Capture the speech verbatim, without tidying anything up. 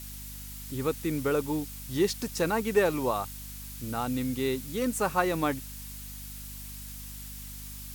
ಇವತ್ತಿನ್ ಬೆಳಗು ಎಷ್ಟ್ ಚೆನ್ನಾಗಿದೆ ಅಲ್ವಾ? ನಾನ್ ನಿಮ್ಗೆ ಏನ್ ಸಹಾಯ ಮಾಡ್